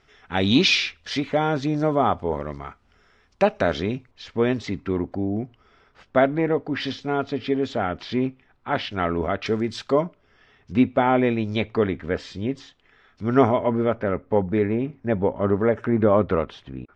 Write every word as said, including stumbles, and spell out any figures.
A již přichází nová pohroma. Tataři, spojenci Turků, vpadli roku šestnáct set šedesát tři až na Luhačovicko, vypálili několik vesnic, mnoho obyvatel pobili nebo odvlekli do otroctví.